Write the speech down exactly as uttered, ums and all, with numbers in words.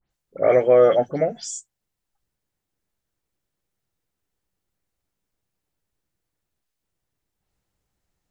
Alors, euh, on commence?